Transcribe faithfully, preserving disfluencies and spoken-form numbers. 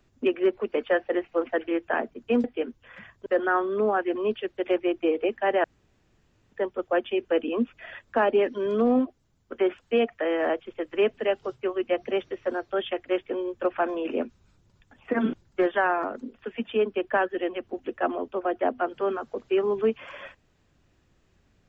execute această responsabilitate. Din timp penal nu avem nicio prevedere care se întâmplă cu acei părinți care nu respectă aceste drepturi a copilului de a crește sănătos și a crește într-o familie. Sunt deja suficiente cazuri în Republica Moldova de abandon a copilului